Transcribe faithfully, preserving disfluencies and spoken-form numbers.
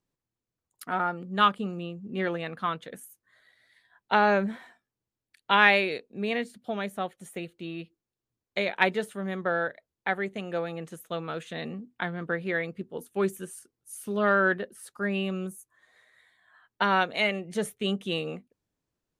um, knocking me nearly unconscious. Um, I managed to pull myself to safety. I, I just remember everything going into slow motion. I remember hearing people's voices slurred, screams, um, and just thinking,